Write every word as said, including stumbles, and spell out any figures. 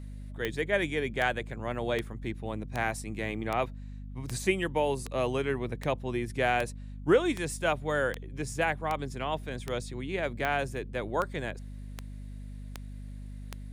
Graves. They got to get a guy that can run away from people in the passing game. You know, I've the Senior Bowl's uh, littered with a couple of these guys. Really just stuff where this Zach Robinson offense, Rusty, where you have guys that, that work in that